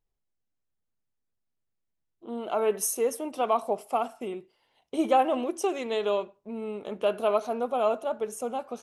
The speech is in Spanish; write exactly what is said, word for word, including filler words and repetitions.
Mm, a ver, si es un trabajo fácil y gano mucho dinero, mm, en plan trabajando para otra persona,